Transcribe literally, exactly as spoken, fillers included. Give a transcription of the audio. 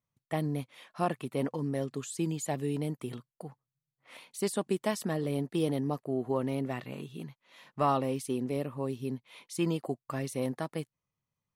Tänne harkiten ommeltu sinisävyinen tilkku. Se sopi täsmälleen pienen makuuhuoneen väreihin, vaaleisiin verhoihin, sinikukkaiseen tapettiin